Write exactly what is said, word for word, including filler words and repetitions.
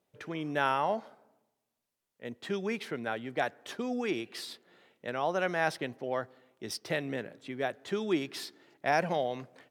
Between now and two weeks from now, you've got two weeks, and all that I'm asking for is ten minutes. You've got two weeks at home